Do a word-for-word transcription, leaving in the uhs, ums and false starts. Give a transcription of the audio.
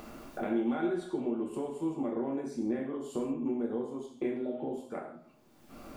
Animales como los osos marrones y negros son numerosos en la costa.